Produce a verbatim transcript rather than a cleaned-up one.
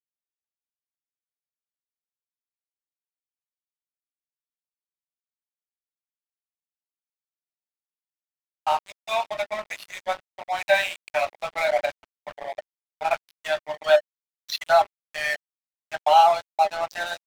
আমি তো মনে করো বেশিরভাগ সময়টাই খেলাধুলা করে কাটাই। ছোটবেলা আর কি আর বলবো, ছিলাম যে যে মা হয়তো মাঝে মাঝে